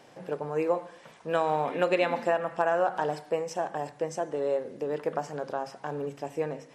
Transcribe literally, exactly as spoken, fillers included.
Pero como digo, no, no queríamos quedarnos parados a la expensa, a expensas de ver, de ver qué pasa en otras administraciones.